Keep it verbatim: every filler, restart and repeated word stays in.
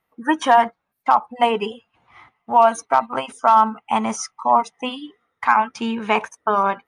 Richard Toplady was probably from Enniscorthy, County Wexford.